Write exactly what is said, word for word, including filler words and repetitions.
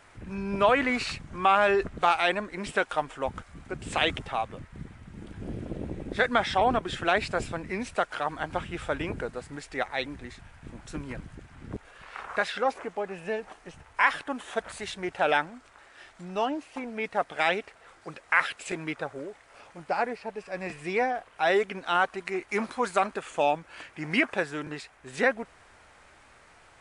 neulich mal bei einem Instagram-Vlog gezeigt habe. Ich werde mal schauen, ob ich vielleicht das von Instagram einfach hier verlinke. Das müsste ja eigentlich funktionieren. Das Schlossgebäude selbst ist achtundvierzig Meter lang, neunzehn Meter breit und achtzehn Meter hoch. Und dadurch hat es eine sehr eigenartige, imposante Form, die mir persönlich sehr gut